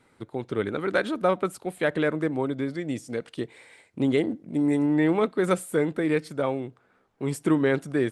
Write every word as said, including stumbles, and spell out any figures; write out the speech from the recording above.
do controle. Na verdade, já dava pra desconfiar que ele era um demônio desde o início, né? Porque ninguém, ninguém- nenhuma coisa santa iria te dar um, um instrumento desse.